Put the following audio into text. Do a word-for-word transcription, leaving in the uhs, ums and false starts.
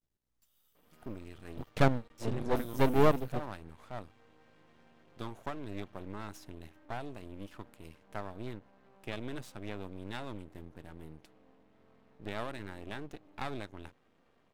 Cam, se le del, del lugar de estaba enojado. Don Juan le dio palmadas en la espalda y dijo que estaba bien, que al menos había dominado mi temperamento. De ahora en adelante habla con las